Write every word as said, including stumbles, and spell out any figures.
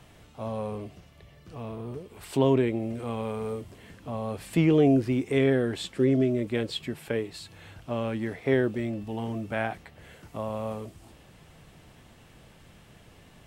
uh, uh, floating, uh, uh, feeling the air streaming against your face, uh, your hair being blown back. Uh,